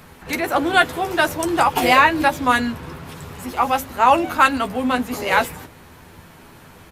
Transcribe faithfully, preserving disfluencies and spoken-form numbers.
Es geht jetzt auch nur darum, dass Hunde auch lernen, dass man sich auch was trauen kann, obwohl man sich erst